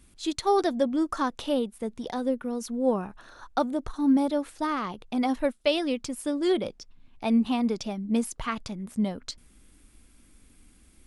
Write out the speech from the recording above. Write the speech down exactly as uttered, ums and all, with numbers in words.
She told of the blue cockades that the other girls wore, of the palmetto flag, and of her failure to salute it, and handed him Miss Patten's note.